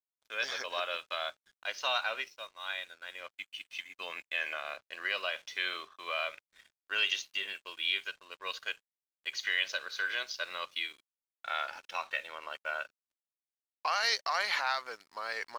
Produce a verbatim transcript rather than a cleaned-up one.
So there's like a lot of uh, I saw at least online, and I know a few, few people in in, uh, in real life too who um, really just didn't believe that the Liberals could experience that resurgence. I don't know if you uh, have talked to anyone like that. I I haven't. My my